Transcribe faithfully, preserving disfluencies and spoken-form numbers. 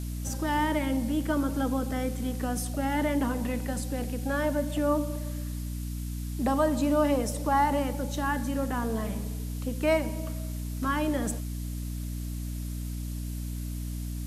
square and B का मतलब होता है थ्री का स्क्वायर एंड हंड्रेड का स्क्वायर कितना है बच्चों, डबल जीरो है, स्क्वायर है तो चार जीरो डालना है, ठीक है, माइनस